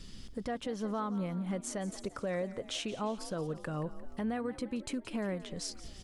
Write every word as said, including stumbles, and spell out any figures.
The Duchess of Omnium had since declared that she also would go, and there were to be two carriages.